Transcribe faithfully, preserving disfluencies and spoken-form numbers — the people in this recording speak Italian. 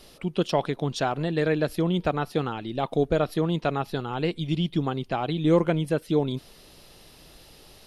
tutto ciò che concerne le relazioni internazionali, la cooperazione internazionale, i diritti umanitari, le organizzazioni